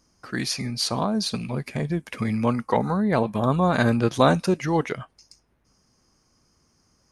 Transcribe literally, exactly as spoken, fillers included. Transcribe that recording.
increasing in size and located between Montgomery, Alabama and Atlanta, Georgia.